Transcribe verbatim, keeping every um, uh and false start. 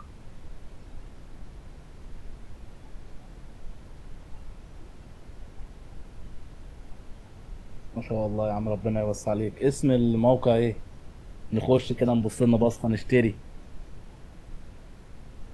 ما شاء الله يا عم، ربنا يوسع عليك. اسم الموقع ايه؟ نخش كده نبص لنا بصه نشتري.